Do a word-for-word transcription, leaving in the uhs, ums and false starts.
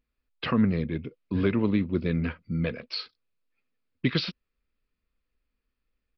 terminated literally within minutes. Because